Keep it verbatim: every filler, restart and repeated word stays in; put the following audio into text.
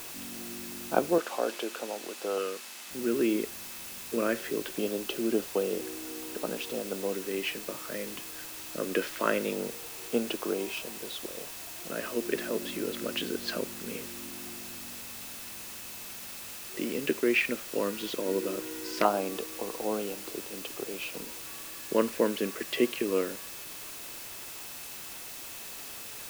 I've worked hard to come up with a really, what I feel to be an intuitive way to understand the motivation behind um, defining integration this way. And I hope it helps you as much as it's helped me. The integration of forms is all about signed or oriented integration. One forms in particular